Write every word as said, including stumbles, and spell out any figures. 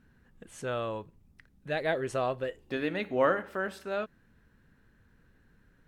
So that got resolved. But did they make war first though?